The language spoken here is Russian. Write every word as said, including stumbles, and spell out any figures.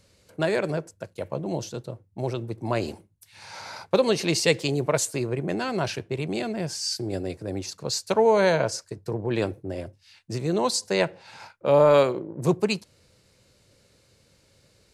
Наверное, это так. Я подумал, что это может быть моим. Потом начались всякие непростые времена, наши перемены, смена экономического строя, так сказать, турбулентные девяностые. Вопреки